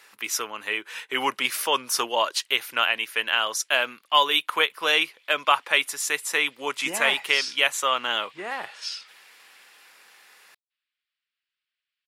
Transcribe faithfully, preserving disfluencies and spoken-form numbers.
be someone who, who would be fun to watch, if not anything else. Um, Ollie, quickly, Mbappe to City, would you yes. take him? Yes or no? Yes.